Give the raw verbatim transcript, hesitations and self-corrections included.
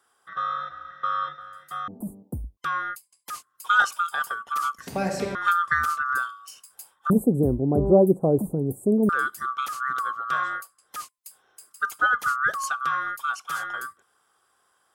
Classic. In this example, my dry guitar is playing a single note.